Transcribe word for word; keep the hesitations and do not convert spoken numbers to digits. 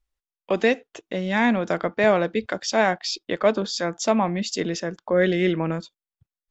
Odette ei jäänud aga peole pikaks ajaks ja kadus sealt sama müstiliselt, kui oli ilmunud.